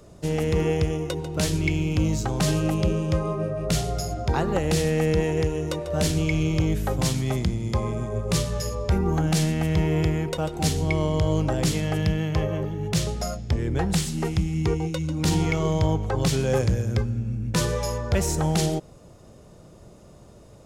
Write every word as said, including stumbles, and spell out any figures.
Pani zomi, ale pani famille, et moi pas comprendre rien, et même si on y a un problème, elles sont